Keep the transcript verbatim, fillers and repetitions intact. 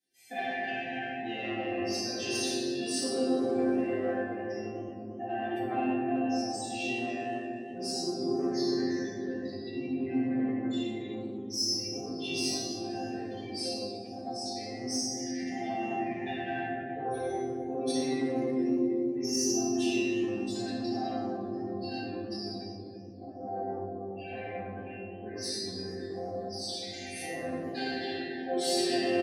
Yes, I just just a little bit and I try my best to share the simple experiences with you and you see what you saw that you saw space and what do you is not you turn down and where's your